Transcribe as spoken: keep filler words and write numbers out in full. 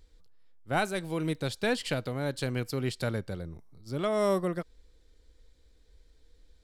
ואז הגבול מתשתש כשאת אומרת שהם ירצו להשתלט עלינו. זה לא כל כך...